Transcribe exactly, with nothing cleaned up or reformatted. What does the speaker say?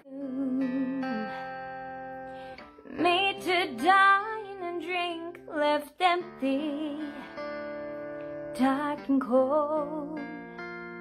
Made to dine and drink, left empty, dark and cold.